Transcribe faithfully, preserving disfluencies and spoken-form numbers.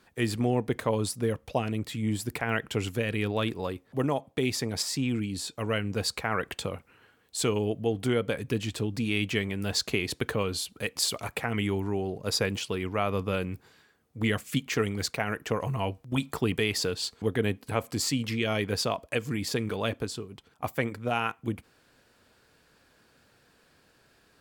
is more because they're planning to use the characters very lightly. We're not basing a series around this character, so we'll do a bit of digital de-aging in this case because it's a cameo role, essentially, rather than we are featuring this character on a weekly basis. We're going to have to C G I this up every single episode. I think that would...